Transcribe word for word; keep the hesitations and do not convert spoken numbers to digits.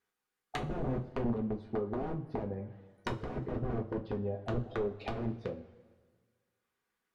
Other notable members were Roy Deming, the then Governor of Virginia, and Paul Carrington.